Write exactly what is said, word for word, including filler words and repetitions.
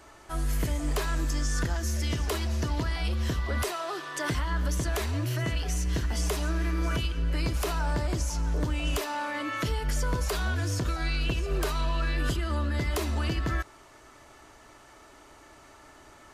I'm disgusted with the way we're told to have a certain face. I stood and wait because we aren't pixels on a screen. No, we're human. We